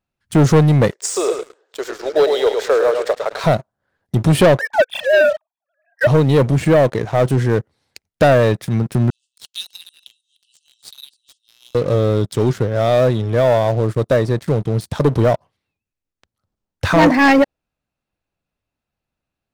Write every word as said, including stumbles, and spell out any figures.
就是说你每次就是如果你有事儿要去找他看，你不需要给他钱，然后你也不需要给他就是带什么什么呃酒水啊、饮料啊，或者说带一些这种东西，他都不要。他那他要